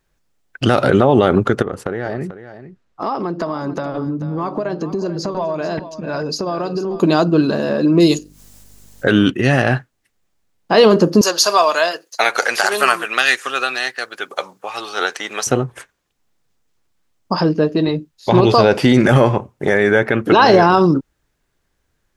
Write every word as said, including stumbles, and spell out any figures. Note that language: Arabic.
لا لا والله، ممكن تبقى سريعة يعني. اه، ما انت ما انت معاك ورقه، انت بتنزل بسبع ورقات، السبع ورقات دول ممكن يعدوا ال مية. ال ياه. ايوه، ما انت بتنزل بسبع ورقات. انا ك... انت في عارف انا في منهم دماغي كل ده ان هي كانت بتبقى ب واحد وثلاثين مثلا. واحد وتلاتين ايه نقطه؟ واحد وثلاثين اه، يعني ده كان في لا يا دماغي. عم،